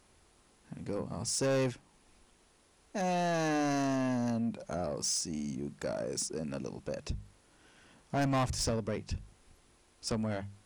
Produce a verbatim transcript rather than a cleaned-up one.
There we go. I'll save. And I'll see you guys in a little bit. I'm off to celebrate somewhere